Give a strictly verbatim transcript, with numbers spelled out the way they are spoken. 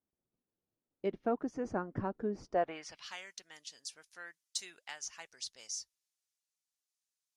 It focuses on Kaku's studies of higher dimensions referred to as hyperspace.